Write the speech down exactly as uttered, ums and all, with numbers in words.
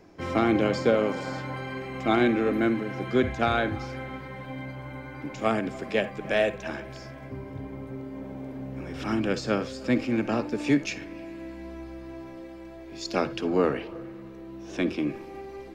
Find ourselves trying to remember the good times and trying to forget the bad times. And we find ourselves thinking about the future. We start to worry, thinking,